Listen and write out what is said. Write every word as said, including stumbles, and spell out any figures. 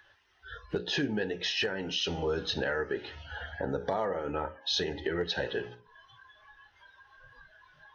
The two men exchanged some words in Arabic, and the bar owner seemed irritated.